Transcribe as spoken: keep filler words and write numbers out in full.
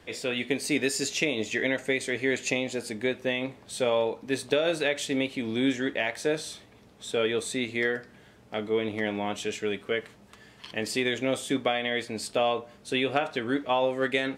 Okay, so you can see this has changed. Your interface right here has changed. That's a good thing. So this does actually make you lose root access. So you'll see here, I'll go in here and launch this really quick. And see, there's no subinaries installed. So you'll have to root all over again.